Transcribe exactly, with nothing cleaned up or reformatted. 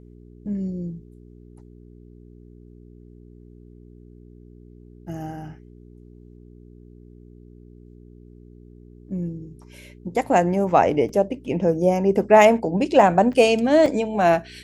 Ừm. À. Ừm, chắc là như vậy để cho tiết kiệm thời gian đi. Thực ra em cũng biết làm bánh kem á, nhưng mà